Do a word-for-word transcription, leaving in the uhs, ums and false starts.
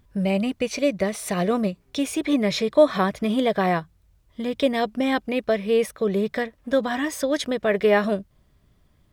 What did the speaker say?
मैंने पिछले दस सालों में किसी भी नशे को हाथ नहीं लगाया, लेकिन अब मैं अपने परहेज़ को लेकर दोबारा सोच में पड़ गया हूँ।